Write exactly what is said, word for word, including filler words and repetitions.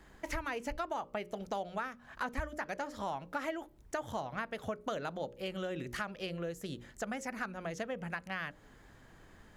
ทำไมฉันก็บอกไปตรงๆว่าเอาถ้ารู้จักกับเจ้าของก็ให้ลูกเจ้าของอ่ะเป็นคนเปิดระบบเองเลยหรือทำเองเลยสิจะไม่ฉันทำทำไมฉันเป็นพนักงาน